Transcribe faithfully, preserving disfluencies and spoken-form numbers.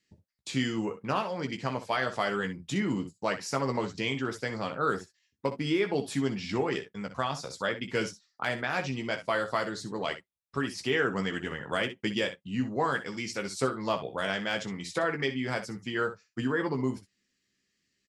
to not only become a firefighter and do like some of the most dangerous things on earth, but be able to enjoy it in the process, right? Because I imagine you met firefighters who were like pretty scared when they were doing it, right? But yet you weren't, at least at a certain level, right? I imagine when you started, maybe you had some fear, but you were able to move